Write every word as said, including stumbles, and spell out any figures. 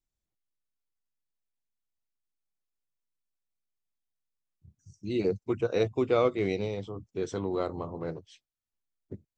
Sí, he escucha- he escuchado que viene eso, de ese lugar más o menos.